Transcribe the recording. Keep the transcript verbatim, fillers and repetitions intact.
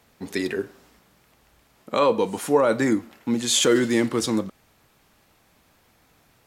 theater. Oh, but before I do, let me just show you the inputs on the